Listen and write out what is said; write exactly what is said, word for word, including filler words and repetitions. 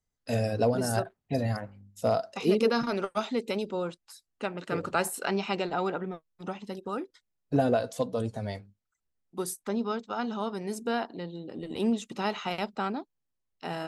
آه لو انا بالظبط. كده يعني، احنا فايه. كده هنروح للتاني بارت. كمل كمل، كنت عايز تسألني حاجة الأول قبل ما نروح لتاني بارت. لا لا، اتفضلي، تمام. بص، تاني بارت بقى اللي هو بالنسبة لل... للإنجليش بتاع الحياة بتاعنا.